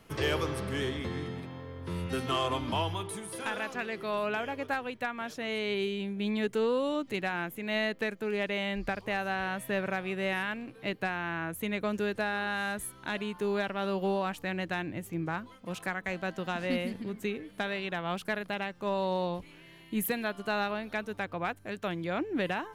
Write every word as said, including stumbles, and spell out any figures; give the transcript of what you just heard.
Heaven's Gate. There's not a moment to say. Arratsaleko laurak eta hogeita hamasei minutu, tira, zine tertuliaren tartea da Zebrabidean, eta zine kontuetaz aritu behar badugu aste honetan ezin ba, Oskarrak aipatu gabe utzi, eta begira ba, Oskarretarako izendatuta dagoen kantuetako bat, Elton John, bera?